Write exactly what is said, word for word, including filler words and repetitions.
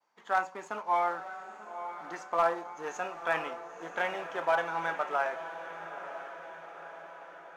Transmission और डिस्प्लाइजेशन training, ये training के बारे में हमें बतलाया।